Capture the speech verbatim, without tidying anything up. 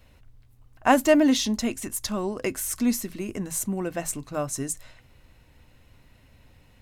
As demolition takes its toll exclusively in the smaller vessel classes,